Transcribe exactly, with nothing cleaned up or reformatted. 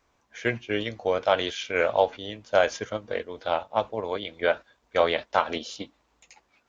时值英国大力士奥皮音在四川北路的阿波罗影院表演大力戏。